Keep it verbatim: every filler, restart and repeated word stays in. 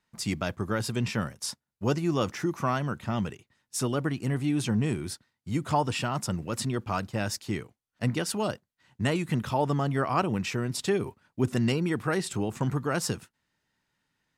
To you by Progressive Insurance. Whether you love true crime or comedy, celebrity interviews or news, you call the shots on what's in your podcast queue. And guess what? Now you can call them on your auto insurance too with the Name Your Price tool from Progressive.